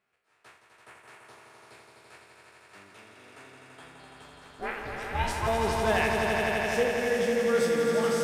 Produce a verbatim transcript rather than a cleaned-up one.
Fastball is back. Saint Mary's University.